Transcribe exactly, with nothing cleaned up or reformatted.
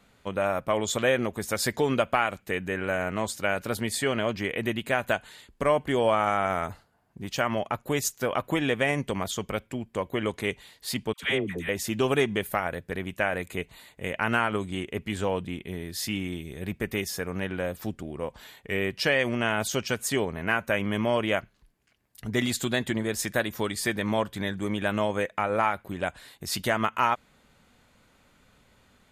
Da Paolo Salerno, questa seconda parte della nostra trasmissione oggi è dedicata proprio a, diciamo, a questo, a quell'evento, ma soprattutto a quello che si potrebbe, direi si dovrebbe fare per evitare che eh, analoghi episodi eh, si ripetessero nel futuro. Eh, c'è un'associazione nata in memoria degli studenti universitari fuori sede morti nel duemilanove all'Aquila e si chiama A